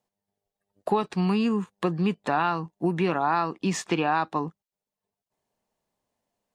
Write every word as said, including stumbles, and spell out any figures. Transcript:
Кот мыл, подметал, убирал и стряпал.